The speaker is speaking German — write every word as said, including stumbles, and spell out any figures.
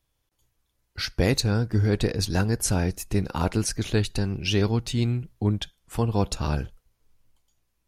Später gehörte es lange Zeit den Adelsgeschlechtern Žerotín und von Rottal.